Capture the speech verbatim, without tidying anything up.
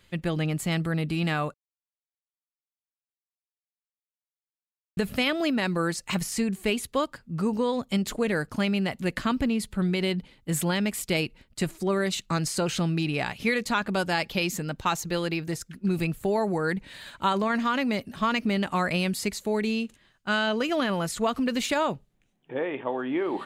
building in San Bernardino. The family members have sued Facebook, Google, and Twitter, claiming that the companies permitted Islamic State to flourish on social media. Here to talk about that case and the possibility of this moving forward, uh, Lauren Honigman, Honigman, our A M six forty uh, legal analyst. Welcome to the show. Hey, how are you?